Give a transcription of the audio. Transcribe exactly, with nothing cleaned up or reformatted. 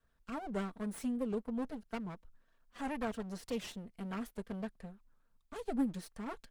Alba, on seeing the locomotive come up, hurried out of the station and asked the conductor, "Are you going to start?"